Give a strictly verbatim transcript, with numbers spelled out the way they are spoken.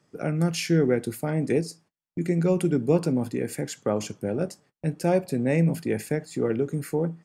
but are not sure where to find it, you can go to the bottom of the effects browser palette and type the name of the effect you are looking for